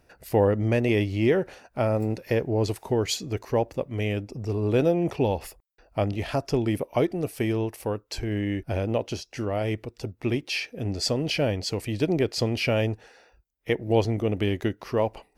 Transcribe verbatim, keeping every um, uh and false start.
for many a year, and it was, of course, the crop that made the linen cloth. And you had to leave it out in the field for it to uh, not just dry, but to bleach in the sunshine. So if you didn't get sunshine, it wasn't going to be a good crop.